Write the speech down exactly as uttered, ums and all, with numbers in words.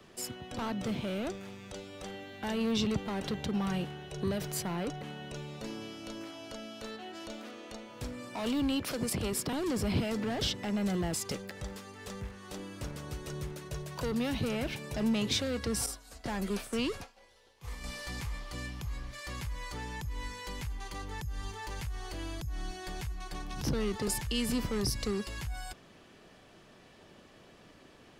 Part the hair. I usually part it to my left side. All you need for this hairstyle is a hairbrush and an elastic. Comb your hair and make sure it is tangle free. So it is easy for us to